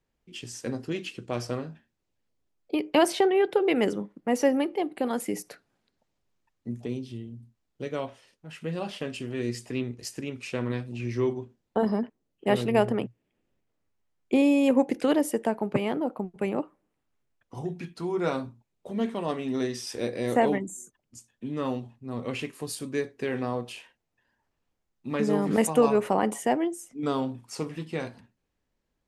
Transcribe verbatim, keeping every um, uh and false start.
É na Twitch que passa, né? E eu assistia no YouTube mesmo, mas faz muito tempo que eu não assisto. Entendi. Legal. Acho bem relaxante ver stream, stream que chama, né? De jogo. Aham. Eu acho legal também. E Ruptura, você tá acompanhando? Acompanhou? Ruptura. Como é que é o nome em inglês? É, é, é o... Severance. Não, não. Eu achei que fosse o The Eternaut. Mas eu Não, ouvi mas tu ouviu falar. falar de Severance? Não. Sobre o que que é?